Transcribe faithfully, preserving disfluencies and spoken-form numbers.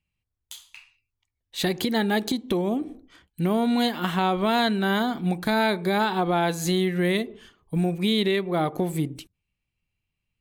Shakira Nakito n'omwe aha baana mukaaga abazairwe omu bwire bwa covid.